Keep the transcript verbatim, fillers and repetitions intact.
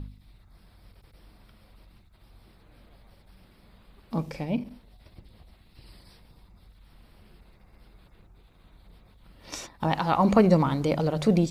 Ok. Vabbè, allora, ho un po' di domande. Allora, tu dici